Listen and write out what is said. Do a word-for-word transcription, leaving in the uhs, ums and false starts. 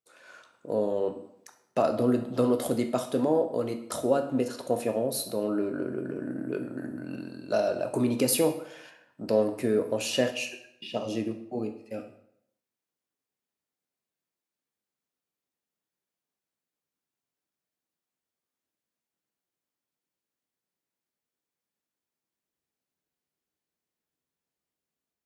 On pas dans le dans notre département, on est trois maîtres de conférences dans le le le le le la la communication. Donc, heu, on cherche chargé de cours et cetera.